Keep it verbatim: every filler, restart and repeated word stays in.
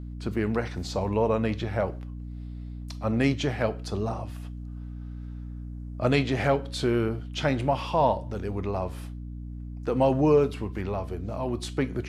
to being reconciled. Lord, I need your help. I need your help to love. I need your help to change my heart that it would love, that my words would be loving, that I would speak the